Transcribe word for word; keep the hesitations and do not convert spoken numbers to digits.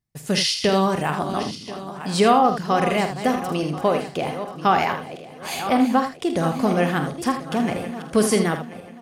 förstöra honom. Jag har räddat min pojke, har jag. En vacker dag kommer han att tacka mig på sina